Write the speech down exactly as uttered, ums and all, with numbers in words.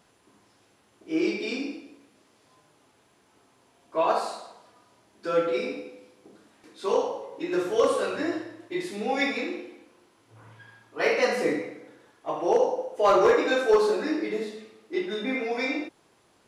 eighty cos thirty. So in the force and it's moving in right hand side. Appo for vertical force and it is it will be moving